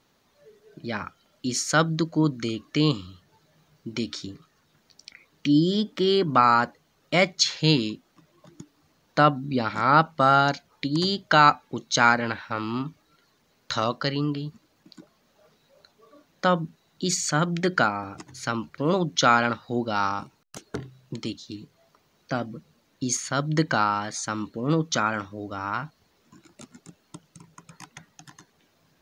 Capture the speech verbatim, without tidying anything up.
या इस शब्द को देखते हैं। देखिए टी के बाद एच है, तब यहाँ पर टी का उच्चारण हम थ करेंगे, तब इस शब्द का संपूर्ण उच्चारण होगा। देखिए तब इस शब्द का संपूर्ण उच्चारण होगा